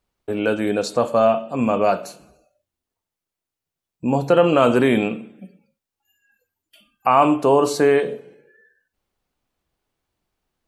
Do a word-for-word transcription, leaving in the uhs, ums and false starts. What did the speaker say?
الذين اصطفى अम्मा बाद। मोहतरम नाजरीन, आम तौर से